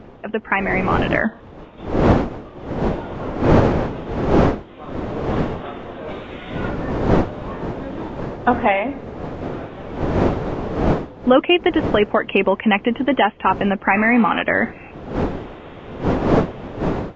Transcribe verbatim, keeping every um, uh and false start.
of the primary monitor. Okay. Locate the DisplayPort cable connected to the desktop in the primary monitor